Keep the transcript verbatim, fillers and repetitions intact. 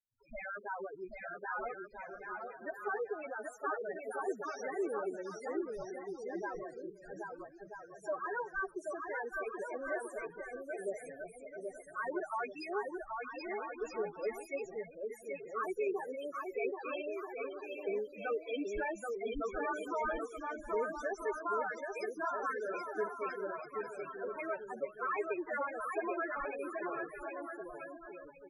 care about what you care about. The fun thing about Scotland is I got genuine and genuine about what you about what about what. So I don't have to sit there and say this and listen and listen. I would argue, I would argue, your voice states, your voice states. I think that means safety, no interest, no interest, no just as hard. It's not hard to particular, particular. I think there are similar arguments.